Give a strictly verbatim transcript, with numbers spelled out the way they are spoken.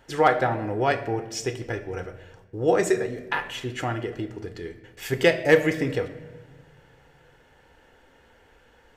Write down on a whiteboard, sticky paper, whatever. What is it that you're actually trying to get people to do? Forget everything else.